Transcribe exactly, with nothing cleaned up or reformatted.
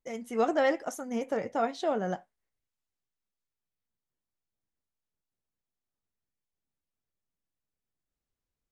انتي واخدة بالك اصلا ان هي طريقتها وحشة ولا لا؟